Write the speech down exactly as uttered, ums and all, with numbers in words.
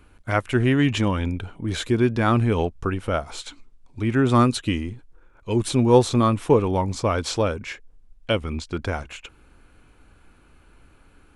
After he rejoined, we skidded downhill pretty fast. Leaders on ski, Oates and Wilson on foot alongside sledge, Evans detached.